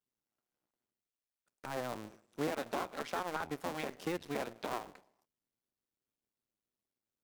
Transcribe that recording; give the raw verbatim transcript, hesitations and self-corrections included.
I um, we had a dog, or Sean and I, before we had kids, we had a dog.